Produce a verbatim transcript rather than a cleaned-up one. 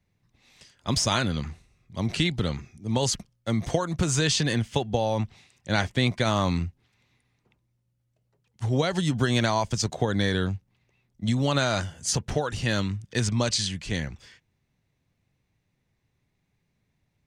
I'm signing him. I'm keeping him. The most important position in football, and I think um, whoever you bring in an offensive coordinator, you want to support him as much as you can.